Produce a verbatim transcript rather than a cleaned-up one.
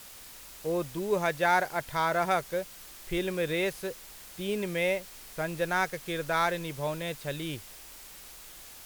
ओ दू हजार अठारह'क film race तीनमे संजनाक किरदार निभओने छलीह।